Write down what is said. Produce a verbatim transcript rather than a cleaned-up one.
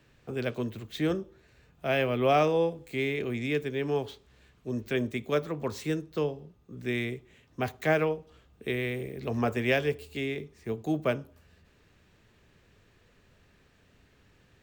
de la construcción ha evaluado que hoy día tenemos un treinta y cuatro por ciento de más caro eh, los materiales que se ocupan